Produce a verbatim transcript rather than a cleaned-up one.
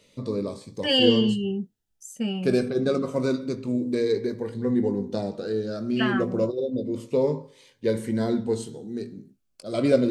tanto de la situación, Sí, que sí, depende a lo mejor de, de tu, de, de, por ejemplo, mi voluntad. Eh, a mí lo claro. probé, me gustó y al final, pues, me- la vida me